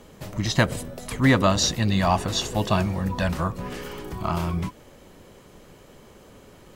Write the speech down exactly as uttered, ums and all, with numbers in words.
We just have three of us in the office full-time. We're in Denver. Um,